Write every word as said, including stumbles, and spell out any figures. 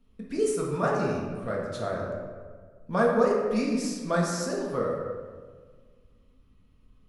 "A piece of money!" cried the child. "My white piece, my silver!"